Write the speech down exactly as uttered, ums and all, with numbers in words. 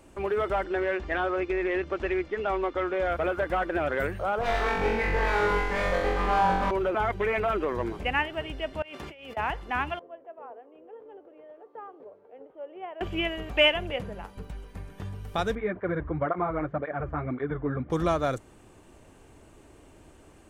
முடிவை காட்டினவர்கள் ஜனாதிபதிக்கு இதில் எதிர்ப்பு தெரிவித்து தமிழ் மக்களுடைய பலத்தை காட்டினவர்கள் பிள்ளைன்னு சொல்றோம். ஜனாதிபதிட்ட போய் செய்தால் நாங்கள் உங்கள்கிட்ட வாரம் நீங்கள் எங்களுக்குரியதை தாங்கோ என்று சொல்லி அரசியல் பேரம் பேசலாம். பதவியேற்கவிருக்கும் வடமாகாண சபை அரசாங்கம் எதிர்கொள்ளும் பொருளாதார